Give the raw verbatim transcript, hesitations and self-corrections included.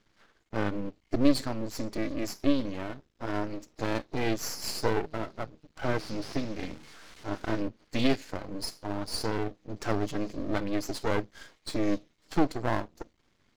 Um, the music I'm listening to is Enya, and there is so uh, a person singing, uh, and the earphones are so intelligent, let me use this word, to filter out